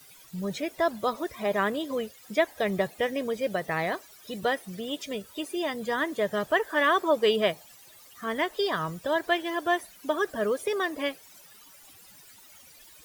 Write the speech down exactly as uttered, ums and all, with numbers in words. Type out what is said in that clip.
मुझे तब बहुत हैरानी हुई जब कंडक्टर ने मुझे बताया कि बस बीच में किसी अनजान जगह पर खराब हो गई है, हालांकि आमतौर पर यह बस बहुत भरोसेमंद है।